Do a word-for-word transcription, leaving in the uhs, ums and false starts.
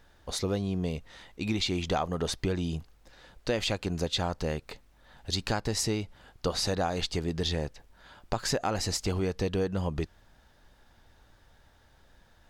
Oslovení mi, i když je již dávno dospělý. To je však jen začátek. Říkáte si, to se dá ještě vydržet. Pak se ale sestěhujete do jednoho bytu.